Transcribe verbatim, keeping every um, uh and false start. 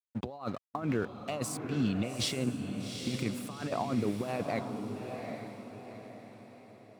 blog under S B Nation. You can find it on the web at